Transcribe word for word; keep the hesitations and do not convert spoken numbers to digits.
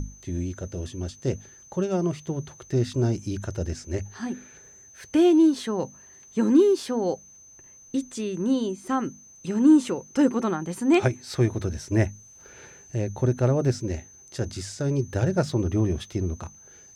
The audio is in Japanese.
という言い方をしまして、これがあの人を特定しない言い方ですね。はい、不定認証、よ人称、いちにさんよ人称ということなんですね。はい、そういうことですね。えー、これからはですね、じゃあ実際に誰がその料理をしているのか、